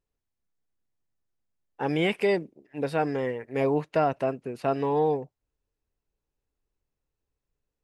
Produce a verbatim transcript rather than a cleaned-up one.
A mí es que, o sea, me, me gusta bastante, o sea, no,